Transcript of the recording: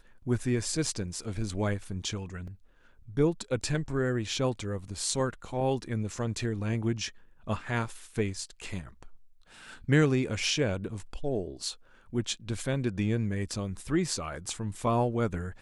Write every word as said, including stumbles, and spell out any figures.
with the assistance of his wife and children, built a temporary shelter of the sort called in the frontier language a half-faced camp, merely a shed of poles, which defended the inmates on three sides from foul weather